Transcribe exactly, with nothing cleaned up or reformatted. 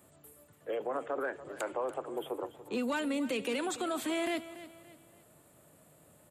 Eh, buenas tardes, encantado de estar con vosotros. Igualmente, queremos conocer